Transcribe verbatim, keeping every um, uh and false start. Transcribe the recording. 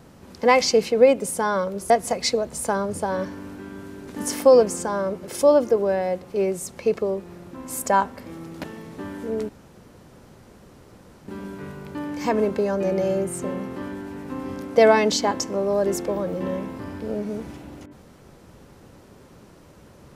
And actually, if you read the Psalms, that's actually what the Psalms are. It's full of psalm, full of the word is people stuck, having to be on their knees, and their own shout to the Lord is born, you know. Mm-hmm.